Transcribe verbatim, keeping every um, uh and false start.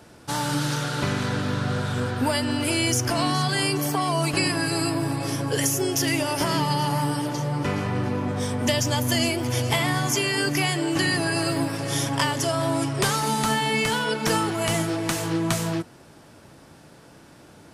When he's calling for you, listen to your heart. There's nothing else you can do. I don't know where you're going.